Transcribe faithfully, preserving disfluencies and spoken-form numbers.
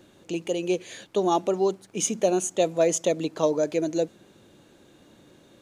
click करेंगे तो वहाँ पर वो इसी तरह स्टेप बाय स्टेप लिखा होगा कि मतलब